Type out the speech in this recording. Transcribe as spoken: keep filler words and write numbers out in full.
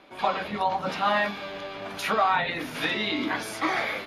Fun of you all the time. Try these.